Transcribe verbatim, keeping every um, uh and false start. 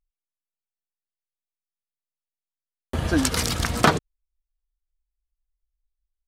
这